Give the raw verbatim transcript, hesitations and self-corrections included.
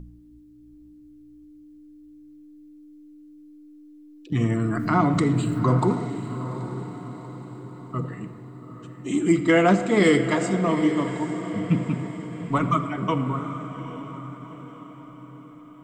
Eh, ah, ok, Goku. Ok. ¿Y, y creerás que casi no vi Goku? Bueno, Dragon Ball.